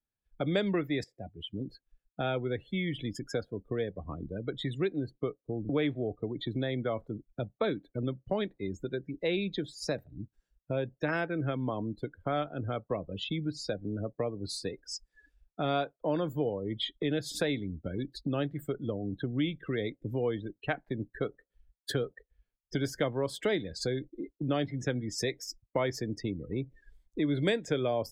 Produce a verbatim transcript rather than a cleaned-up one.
a member of the establishment uh, with a hugely successful career behind her. But she's written this book called Wave Walker, which is named after a boat. And the point is that at the age of seven, her dad and her mum took her and her brother, she was seven, her brother was six, uh, on a voyage in a sailing boat, ninety foot long, to recreate the voyage that Captain Cook took to discover Australia. So nineteen seventy-six, bicentenary. It was meant to last